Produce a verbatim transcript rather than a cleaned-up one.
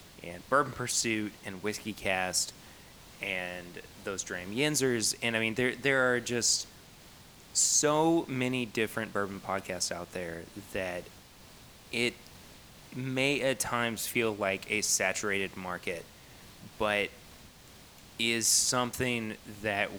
and Bourbon Pursuit and Whiskey Cast and those Dram Yinzers. And I mean, there there are just so many different bourbon podcasts out there that it may at times feel like a saturated market, but is something that